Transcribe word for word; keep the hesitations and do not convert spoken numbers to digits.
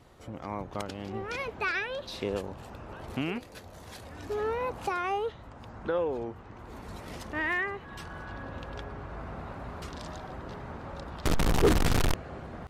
From Olive Garden. Chill. Hmm? No. Huh?